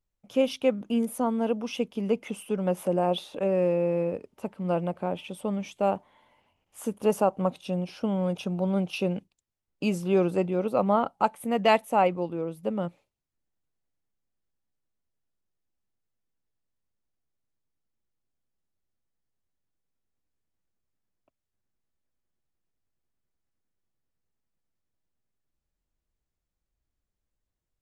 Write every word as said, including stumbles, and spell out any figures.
Keşke insanları bu şekilde küstürmeseler eee, takımlarına karşı. Sonuçta stres atmak için, şunun için, bunun için izliyoruz, ediyoruz ama aksine dert sahibi oluyoruz, değil mi?